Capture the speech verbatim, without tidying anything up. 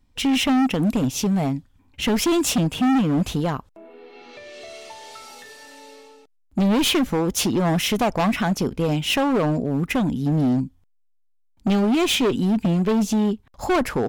之声整点新闻，首先请听内容提要。纽约市府启用时代广场酒店收容无证移民。纽约市移民危机，霍楚